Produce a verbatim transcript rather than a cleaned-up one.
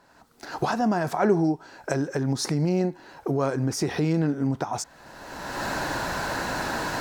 وهذا ما يفعله المسلمين والمسيحيين المتعصبين.